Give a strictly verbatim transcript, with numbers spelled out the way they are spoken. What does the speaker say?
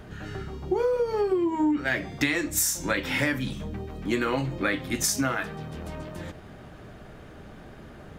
woo, like dense, like heavy, you know, like it's not